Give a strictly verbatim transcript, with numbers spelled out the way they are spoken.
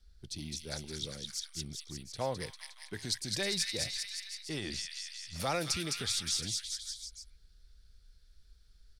but he then resides in Green Target, because today's guest is Valentina Christensen,